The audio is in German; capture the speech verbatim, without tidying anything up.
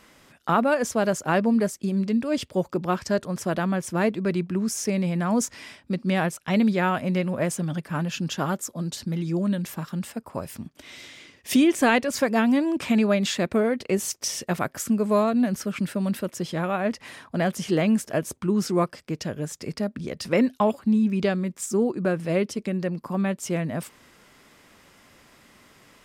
Aber es war das Album, das ihm den Durchbruch gebracht hat, und zwar damals weit über die Blues-Szene hinaus, mit mehr als einem Jahr in den U S-amerikanischen Charts und millionenfachen Verkäufen. Viel Zeit ist vergangen. Kenny Wayne Shepherd ist erwachsen geworden, inzwischen fünfundvierzig Jahre alt, und er hat sich längst als Blues-Rock-Gitarrist etabliert, wenn auch nie wieder mit so überwältigendem kommerziellen Erfolg.